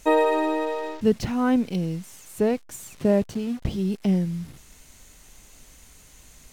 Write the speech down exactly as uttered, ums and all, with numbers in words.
The time is six thirty p m